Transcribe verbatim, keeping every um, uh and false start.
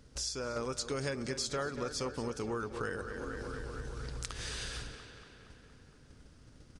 Let's, uh, let's go ahead and get started. Let's open with a word of prayer.